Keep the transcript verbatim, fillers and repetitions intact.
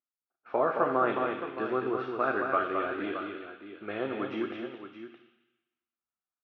Far from minding, Dylan was flattered by the idea. Man, would you...